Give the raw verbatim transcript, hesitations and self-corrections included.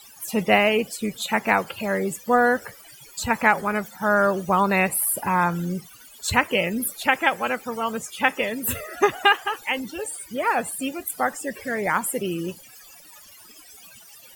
today to check out Carrie's work, check out one of her wellness um, check-ins, check out one of her wellness check-ins, and just, yeah, see what sparks your curiosity.